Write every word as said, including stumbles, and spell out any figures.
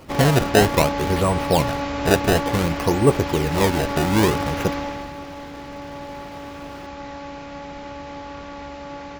stand at the forefront with his own format, therefore touring prolifically in radio for years and